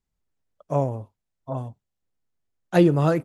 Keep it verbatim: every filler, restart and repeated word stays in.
اه اه ايوه، ما هو